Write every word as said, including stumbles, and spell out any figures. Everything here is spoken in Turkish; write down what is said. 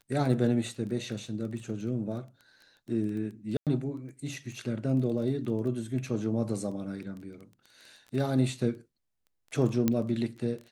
Yani benim işte beş yaşında bir çocuğum var. Ee, Yani bu iş güçlerden dolayı doğru düzgün çocuğuma da zaman ayıramıyorum. Yani işte çocuğumla birlikte